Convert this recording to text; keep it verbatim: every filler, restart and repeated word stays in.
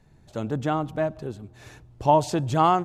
Unto John's baptism. Paul said, John